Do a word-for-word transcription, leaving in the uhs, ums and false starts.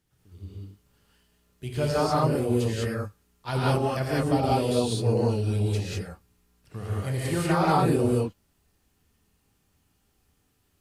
Mm-hmm. Because I'm in a wheelchair, I want, I want everybody else in the world in a wheelchair. Right. And if you're not in a wheelchair,